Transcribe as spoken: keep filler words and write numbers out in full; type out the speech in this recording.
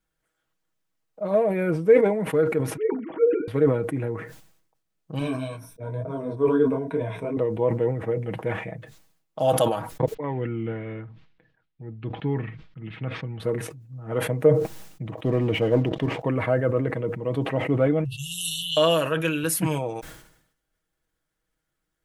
اه يا زي بيومي فؤاد كده، بس بالنسبه لي بقى تقيل قوي. امم يعني انا بالنسبه لي الراجل ده ممكن يحتل ادوار بيومي فؤاد مرتاح يعني. اه طبعا. هو وال... والدكتور اللي في نفس المسلسل، عارف انت الدكتور اللي شغال دكتور في كل حاجه، ده اللي كانت مراته تروح له دايما. اه الراجل اللي اسمه